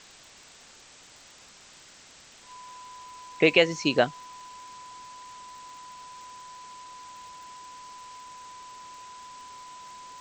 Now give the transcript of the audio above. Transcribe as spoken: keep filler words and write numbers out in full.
फिर कैसे सीखा?